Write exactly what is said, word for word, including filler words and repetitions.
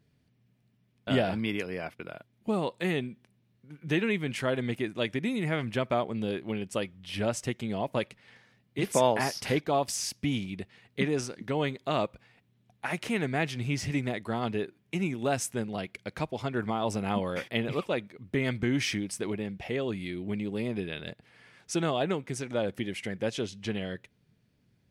uh, yeah. immediately after that. Well, and they don't even try to make it like they didn't even have him jump out when the when it's like just taking off. Like it's at takeoff speed. It is going up. I can't imagine he's hitting that ground at any less than like a couple hundred miles an hour, and it looked like bamboo shoots that would impale you when you landed in it. So no, I don't consider that a feat of strength. That's just generic.